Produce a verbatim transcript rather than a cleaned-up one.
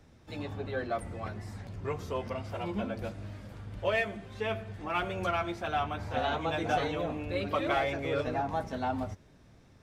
Eating it with your loved ones. Bro, sobrang sarap mm-hmm. talaga. O M, Chef, maraming maraming salamat sa inandaan yung pagkain ngayon. Salamat, salamat.